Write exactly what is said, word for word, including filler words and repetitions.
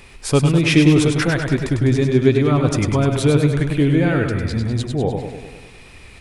Suddenly she was attracted to his individuality by observing peculiarities in his walk.